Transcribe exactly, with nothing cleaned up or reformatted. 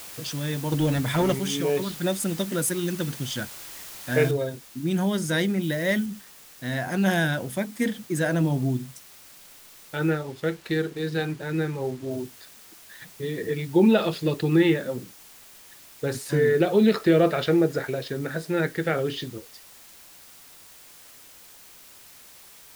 شويه برضو انا بحاول اخش يعتبر في ماشي. نفس نطاق الاسئله اللي انت بتخشها. آه، حلو أوي. مين هو الزعيم اللي قال آه، انا افكر اذا انا موجود؟ أنا أفكر إذا أنا موجود. إيه، الجملة أفلاطونية أوي. بس آه، لا، قول لي اختيارات عشان ما تزحلقش، لأن حاسس إن أنا هتكفي على وشي دلوقتي.